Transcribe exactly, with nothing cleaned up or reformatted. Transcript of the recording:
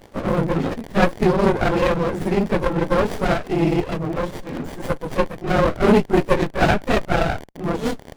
Kratki uvod, ali evo, Zrinka, dobrodošla i evo, možete se za početak malo liku i teritorate, pa možeš